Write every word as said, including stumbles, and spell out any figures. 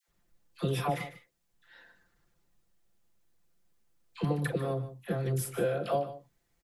الحر. ممكن اه يعني في اه